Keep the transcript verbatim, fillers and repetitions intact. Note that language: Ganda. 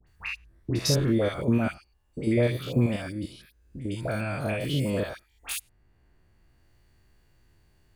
bisa dua koma tiga di tanah air ini ya.